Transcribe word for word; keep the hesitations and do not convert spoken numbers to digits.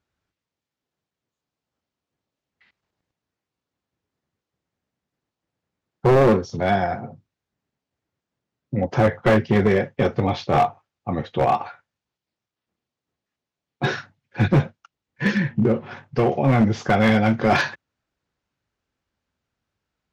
そうですね。もう体育会系でやってました。アメフトは。ど、どうなんですかね。なんか、